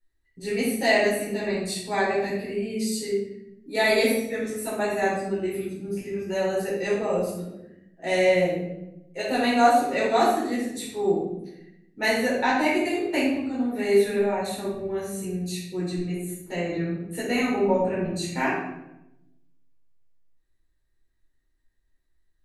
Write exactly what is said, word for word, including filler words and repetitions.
De mistério, assim, também, tipo Agatha Christie. E aí, esses filmes que são baseados no livro, nos livros delas, eu, eu gosto. É, eu também gosto, eu gosto disso, tipo, mas até que tem um tempo que eu não vejo, eu acho, algum assim, tipo, de mistério. Você tem algum bom pra me indicar?